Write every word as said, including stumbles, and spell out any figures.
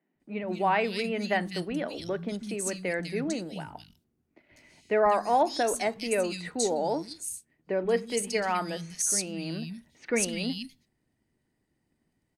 You know, why reinvent the wheel? Look and see what they're doing well. There are also S E O tools. They're listed here on the screen. Screen.